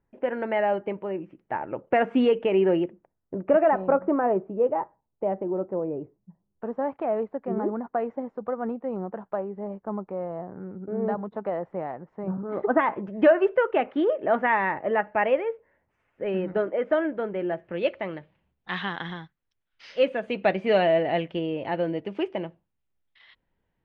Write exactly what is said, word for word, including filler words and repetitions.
pero no me ha dado tiempo de visitarlo. Pero sí he querido ir. Creo que la Sí. próxima vez, si llega, te aseguro que voy a ir. Pero sabes que he visto que en Ujú. algunos países es súper bonito y en otros países es como que mm, da Mm, mucho que desear, sí. ujú. O sea, yo he visto que aquí, o sea, las paredes eh, Ujú. don- eh, son donde las proyectan, ¿no? Ajá, ajá. Es así parecido al, al que a donde tú fuiste, ¿no?